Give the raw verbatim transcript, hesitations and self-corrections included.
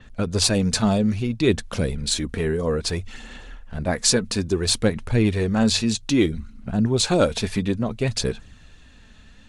At the same time, he did claim superiority, and accepted the respect paid him as his due, and was hurt if he did not get it.